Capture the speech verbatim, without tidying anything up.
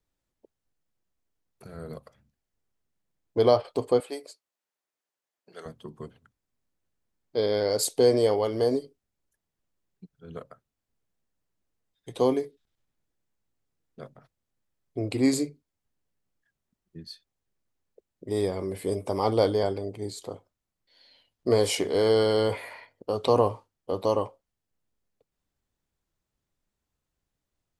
آه لا. بيلعب في توب فايف ليجز. بيلعب توب فايف. آه، اسباني او الماني؟ لا. ايطالي؟ لا. انجليزي؟ إيزي. ليه يا عم، في انت معلق ليه على الانجليزي طيب؟ ماشي. آه يا ترى يا ترى